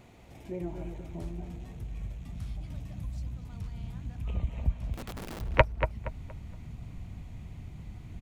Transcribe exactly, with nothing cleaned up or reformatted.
They don't have to phone them.